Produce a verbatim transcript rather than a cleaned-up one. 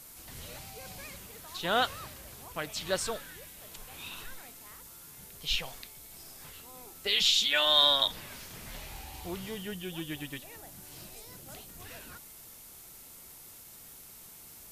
Tiens. Prends les petits glaçons. T'es chiant. T'es chiant. Oui, oui, oui, oui, oui, oui, oui.